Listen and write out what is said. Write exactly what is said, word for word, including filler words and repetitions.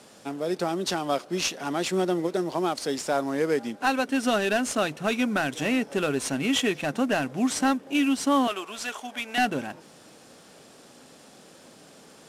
ولی تا همین چند وقت پیش همش میادم میگفتن میخوام افزایش سرمایه بدیم. البته ظاهرا سایت‌های مرجع اطلاع رسانی شرکت‌ها در بورس هم این روزها حال و روز خوبی ندارن.